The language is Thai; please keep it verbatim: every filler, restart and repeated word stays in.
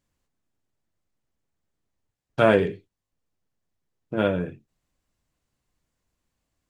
ใช่ใช่